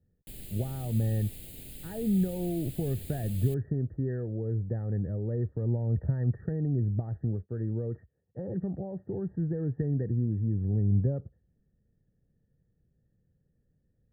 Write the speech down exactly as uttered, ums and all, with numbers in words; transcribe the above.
Wow, man. I know for a fact George Saint Pierre was down in L A for a long time, training his boxing with Freddie Roach. And from all sources, they were saying that he was, he was leaned up.